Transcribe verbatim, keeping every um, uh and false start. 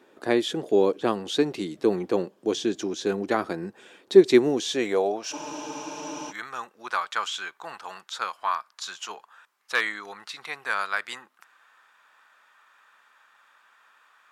开生活，让身体动一动。我是主持人吴嘉恒。这个节目是由云门舞蹈教室共同策划制作。在于我们今天的来宾